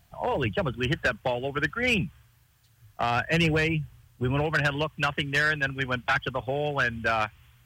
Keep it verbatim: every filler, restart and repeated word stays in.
Holy jumpers, we hit that ball over the green. Uh, anyway, we went over and had a look, nothing there, and then we went back to the hole, and uh,